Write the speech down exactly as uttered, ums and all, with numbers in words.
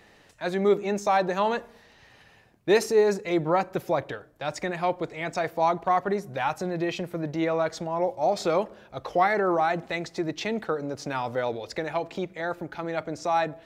As we move inside the helmet, this is a breath deflector. That's going to help with anti-fog properties. That's an addition for the D L X model. Also, a quieter ride thanks to the chin curtain that's now available. It's going to help keep air from coming up inside